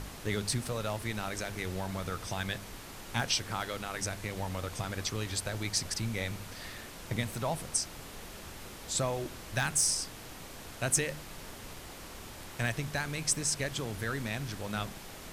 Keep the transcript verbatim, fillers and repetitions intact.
They go to Philadelphia, not exactly a warm weather climate. At Chicago, not exactly a warm weather climate. It's really just that week sixteen game against the Dolphins. So that's that's it. And I think that makes this schedule very manageable. Now,